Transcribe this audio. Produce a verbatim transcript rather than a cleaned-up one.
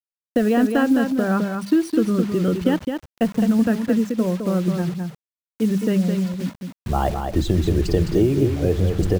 Jeg vil gerne starte med at spørge, synes du, det er noget pjat, at der er nogen, der er kritiske over for, at vi har investering? Nej, det synes jeg bestemt ikke, og jeg synes bestemt